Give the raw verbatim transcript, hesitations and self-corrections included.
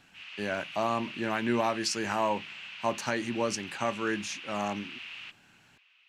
Yeah, um, you know, I knew obviously how how tight he was in coverage. Um,